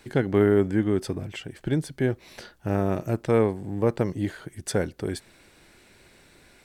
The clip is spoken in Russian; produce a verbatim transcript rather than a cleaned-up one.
и как бы двигаются дальше. И, в принципе, это в этом их и цель. То есть